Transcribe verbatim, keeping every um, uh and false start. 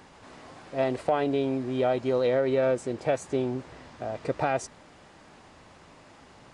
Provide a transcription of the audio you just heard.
and finding the ideal areas and testing uh, capacity.